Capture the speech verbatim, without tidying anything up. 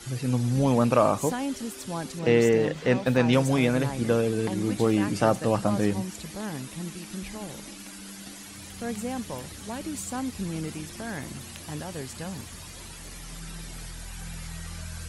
Está haciendo muy buen trabajo. Eh, entendió muy bien el estilo del, del grupo y, y se adaptó bastante bien. For example, why do some communities burn and others don't?